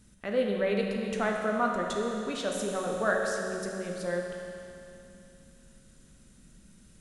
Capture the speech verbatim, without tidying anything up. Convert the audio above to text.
At any rate, it can be tried for a month or two. We shall see how it works, he musingly observed.